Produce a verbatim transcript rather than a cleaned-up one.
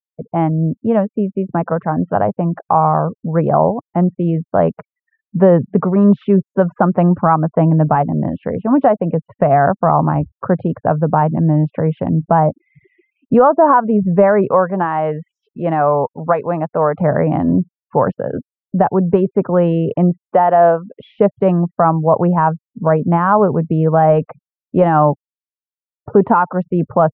and, you know, sees these microtrends that I think are real and sees like the the green shoots of something promising in the Biden administration, which I think is fair for all my critiques of the Biden administration. But you also have these very organized, you know, right-wing authoritarian forces that would basically, instead of shifting from what we have right now, it would be like, you know, plutocracy plus